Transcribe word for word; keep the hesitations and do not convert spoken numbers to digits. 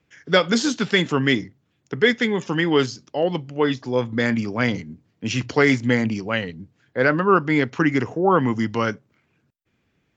Now, this is the thing for me. The big thing for me was all the boys love Mandy Lane, and she plays Mandy Lane. And I remember it being a pretty good horror movie, but